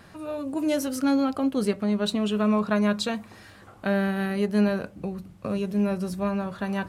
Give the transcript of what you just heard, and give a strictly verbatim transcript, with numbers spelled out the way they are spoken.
Głównie ze względu na kontuzję, ponieważ nie używamy ochraniaczy. Jedyne, jedyne dozwolone ochraniacze